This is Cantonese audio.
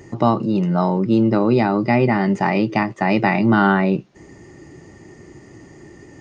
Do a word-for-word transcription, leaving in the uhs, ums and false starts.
博賢路見到有雞蛋仔格仔餅賣